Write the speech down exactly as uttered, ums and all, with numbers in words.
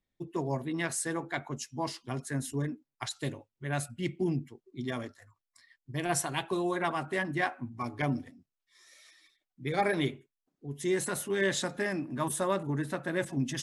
puntu gordina zero koma bost galtzen zuen astero, beraz bi puntu hilabetero. Beraz, alako egoera batean ja bagaunden. Bigarrenik, utzi ezazue esaten gauza bat guretzat ere funtsezkoa